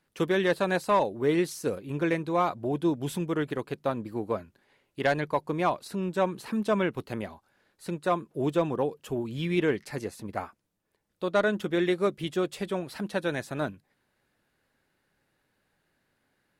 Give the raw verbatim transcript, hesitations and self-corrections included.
조별 예선에서 웨일스, 잉글랜드와 모두 무승부를 기록했던 미국은 이란을 꺾으며 승점 삼 점을 보태며 승점 오 점으로 조 이 위를 차지했습니다. 또 다른 조별리그 B조 최종 삼 차전에서는